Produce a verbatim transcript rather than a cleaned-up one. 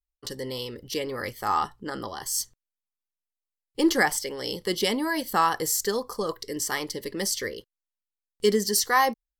to the name January thaw nonetheless. Interestingly, the January thaw is still cloaked in scientific mystery. It is described